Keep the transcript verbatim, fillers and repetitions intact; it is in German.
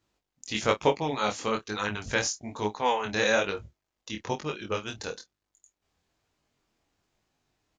Die Verpuppung erfolgt in einem festen Kokon in der Erde. Die Puppe überwintert.